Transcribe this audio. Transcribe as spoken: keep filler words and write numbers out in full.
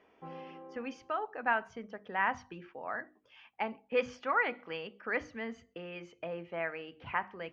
So we spoke about Sinterklaas before, and historically, Christmas is a very Catholic